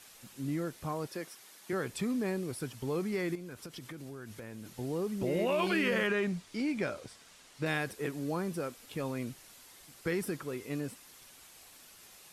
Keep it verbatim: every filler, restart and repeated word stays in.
New York politics. Here are two men with such bloviating, that's such a good word, Ben, bloviating, bloviating. egos that it winds up killing basically innocent